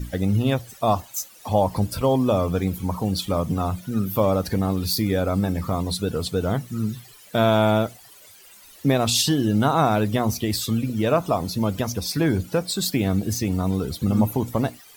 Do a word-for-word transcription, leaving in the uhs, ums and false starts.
lägenhet att ha kontroll över informationsflödena mm. för att kunna analysera människan och så vidare och så vidare. Mm. Uh, medan Kina är ett ganska isolerat land som har ett ganska slutet system i sin analys, men mm. de har fortfarande